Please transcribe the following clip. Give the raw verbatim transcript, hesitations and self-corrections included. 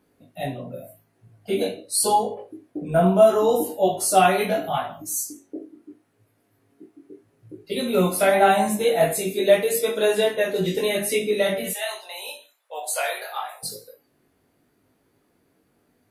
N हो गया, ठीक है। So number of oxide ions, ठीक है, ऑक्साइड आयंस थे Hc की लैटिस पे प्रेजेंट है, तो जितनी Hc की लैटिस है उतने ही ऑक्साइड आयंस होते हैं।